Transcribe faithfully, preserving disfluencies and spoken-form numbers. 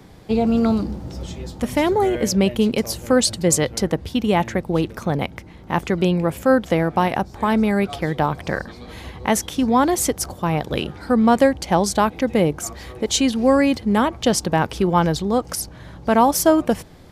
The family is making its first visit to the pediatric weight clinic after being referred there by a primary care doctor. As Kiwana sits quietly, her mother tells Doctor Biggs that she's worried not just about Kiwana's looks, but also the